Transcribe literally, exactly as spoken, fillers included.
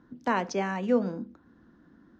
大家用